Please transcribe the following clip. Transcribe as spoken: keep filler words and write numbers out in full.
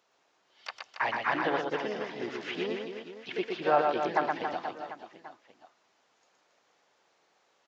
Ein anderes Mittel hilft viel effektiver gegen Langfinger.